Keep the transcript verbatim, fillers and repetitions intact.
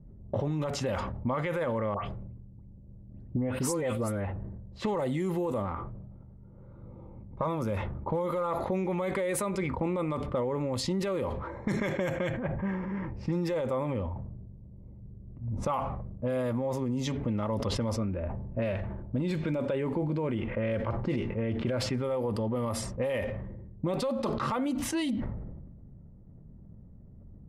本勝ちだよ。負けだよ、俺は。君はすごいやつだね。将来有望だな。頼むぜ。これから今後毎回餌の時こんなになってたら俺もう死んじゃうよ。死んじゃうよ、頼むよ。さあ、えー、もうすぐにじゅっぷんになろうとしてますんで、えー、にじゅっぷんになったら予告通り、えー、パッチリ、えー、切らせていただこうと思います。えー、まあちょっと噛みつい